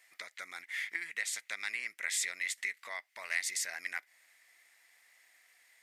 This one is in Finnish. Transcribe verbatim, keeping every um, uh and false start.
tämän yhdessä tämän impressionistikappaleen sisään minä